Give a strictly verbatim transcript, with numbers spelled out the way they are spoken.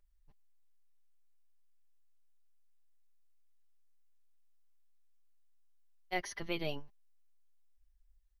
excavating,